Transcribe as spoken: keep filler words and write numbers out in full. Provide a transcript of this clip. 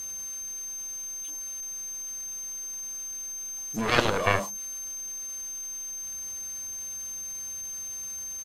نغير اه